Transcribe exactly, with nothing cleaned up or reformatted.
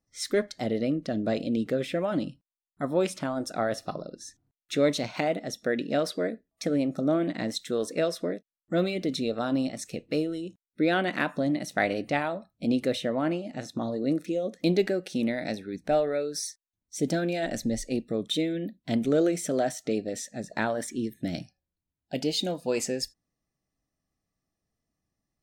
Script editing done by Inigo Sherwani. Our voice talents are as follows: Georgia Head as Bertie Aylesworth, Tillian Colon as Jules Aylesworth, Romeo DiGiovanni as Kit Bailey, Brianna Applin as Friday Dow, Inigo Sherwani as Molly Wingfield, Indigo Keener as Ruth Belrose, Sidonia as Miss April June, and Lily Celeste Davis as Alice Eve May. Additional voices